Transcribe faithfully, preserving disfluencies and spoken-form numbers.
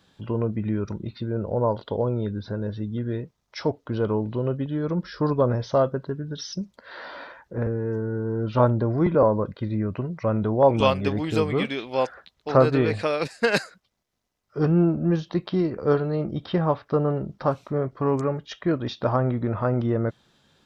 olduğunu biliyorum. iki bin on altı on yedi senesi gibi çok güzel olduğunu biliyorum. Şuradan hesap edebilirsin. Ee, randevuyla al giriyordun. Randevu alman Randevuyla mı gerekiyordu. giriyor? What? O ne demek Tabii. abi? Önümüzdeki örneğin iki haftanın takvimi programı çıkıyordu. İşte hangi gün hangi yemek